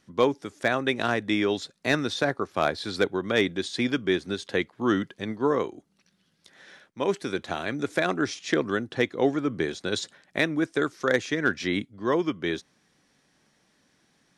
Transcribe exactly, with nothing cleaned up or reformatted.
both the founding ideals and the sacrifices that were made to see the business take root and grow. Most of the time, the founders' children take over the business and with their fresh energy grow the business